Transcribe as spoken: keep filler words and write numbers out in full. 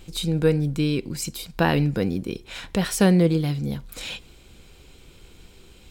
c'est une bonne idée ou c'est pas une bonne idée. Personne ne lit l'avenir.